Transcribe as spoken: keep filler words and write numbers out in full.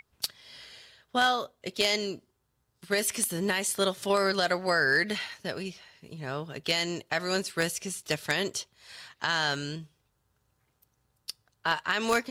Well, again, risk is a nice little four-letter word that we, you know, again, everyone's risk is different. Um, I'm more